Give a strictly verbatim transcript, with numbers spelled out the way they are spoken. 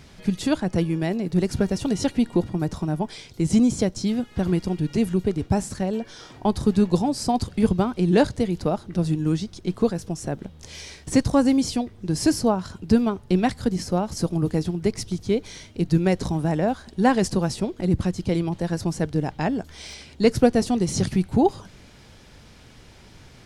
culture à taille humaine et de l'exploitation des circuits courts pour mettre en avant les initiatives permettant de développer des passerelles entre de grands centres urbains et leur territoire dans une logique éco-responsable. Ces trois émissions de ce soir, demain et mercredi soir seront l'occasion d'expliquer et de mettre en valeur la restauration et les pratiques alimentaires responsables de la halle, l'exploitation des circuits courts,